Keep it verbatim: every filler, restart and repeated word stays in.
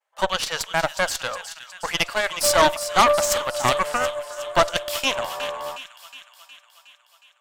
published his manifesto, where he declared himself not a cinematographer, but a kino.